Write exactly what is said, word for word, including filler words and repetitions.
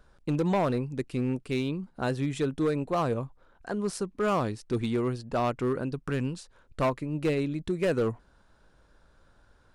In the morning the king came as usual to inquire, and was surprised to hear his daughter and the prince talking gaily together.